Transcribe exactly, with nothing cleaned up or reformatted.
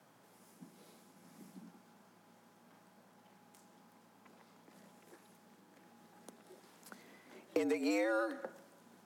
In the year